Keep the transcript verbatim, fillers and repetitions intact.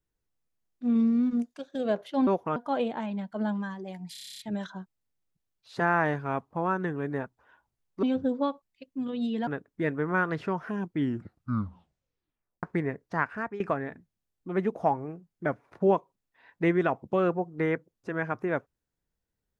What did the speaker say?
อืมก็คือแบบช่วงโลกร้อน แล้วก็เอไอเนี่ยกำลังมาแรงใช่ไหมคะใช่ครับเพราะว่าหนึ่งเลยเนี่ยนี่ก็คือพวกเทคโนโลยีแล้วเนี่ยเปลี่ยนไปมากในช่วงห้าปีอืมห้าปีเนี่ยจากห้าปีก่อนเนี่ยมันเป็นยุคของแบบพวก developer พวกเดฟใช่ไหมครับที่แบบ